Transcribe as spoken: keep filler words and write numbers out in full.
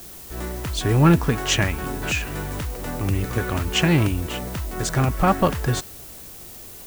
So you want to click change. And when you click on change, it's going to pop up this